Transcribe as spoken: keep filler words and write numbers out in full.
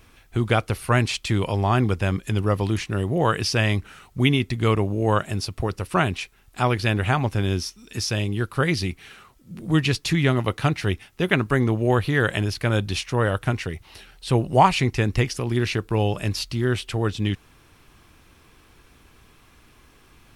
who got the French to align with them in the Revolutionary War, is saying, we need to go to war and support the French. Alexander Hamilton is is saying, you're crazy. We're just too young of a country. They're going to bring the war here, and it's going to destroy our country. So Washington takes the leadership role and steers towards new